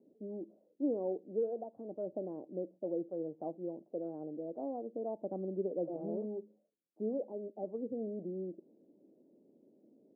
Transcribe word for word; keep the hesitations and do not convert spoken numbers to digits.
to, you know, you're that kind of person that makes the way for yourself. You don't sit around and be like, oh, I was laid off, like I'm going to do it. Like, mm-hmm. you do it, and everything you do